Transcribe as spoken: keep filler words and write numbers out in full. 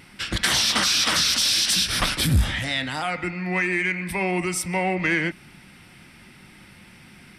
And I've been waiting for this moment.